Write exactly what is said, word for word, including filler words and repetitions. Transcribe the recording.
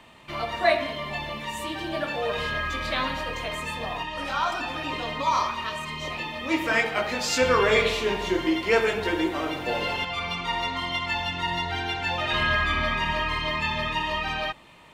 A pregnant woman seeking an abortion to challenge the Texas law. We all agree the law has to change. We think a consideration should be given to the unborn.